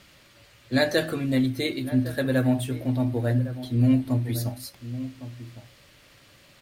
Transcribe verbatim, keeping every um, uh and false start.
L'intercommunalité est une très belle aventure contemporaine qui monte en puissance.